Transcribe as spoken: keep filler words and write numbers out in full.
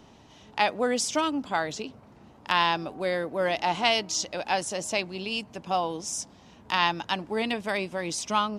Uh, we're a strong party. Um, we're, we're ahead. As I say, we lead the polls. Um, and we're in a very, very strong